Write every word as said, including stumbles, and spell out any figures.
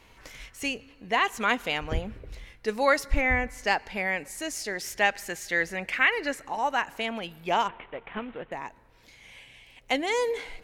See, that's my family. Divorced parents, step-parents, sisters, stepsisters, and kind of just all that family yuck that comes with that. And then